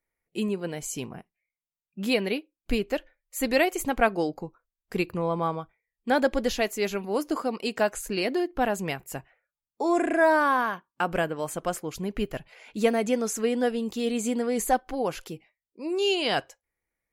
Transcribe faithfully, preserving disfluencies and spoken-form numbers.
и невыносимое. «Генри, Питер, собирайтесь на прогулку!» — крикнула мама. «Надо подышать свежим воздухом и как следует поразмяться». «Ура!» — обрадовался послушный Питер. «Я надену свои новенькие резиновые сапожки». «Нет!»